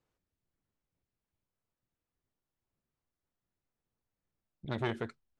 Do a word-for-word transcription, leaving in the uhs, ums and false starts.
Ok, fait que